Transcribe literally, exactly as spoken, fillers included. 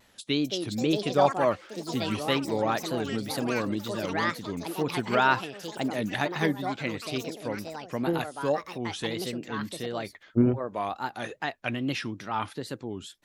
stage to make his offer, did you think, well, actually, there's maybe some more images that I want to go and photograph? And, and how, how did you kind of take it from from a, a thought process in, into like more of a, a, a an initial draft, I suppose?